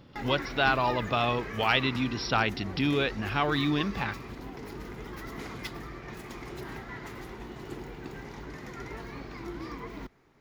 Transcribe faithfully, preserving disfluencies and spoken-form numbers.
What's that all about? Why did you decide to do it? And how are you impacted?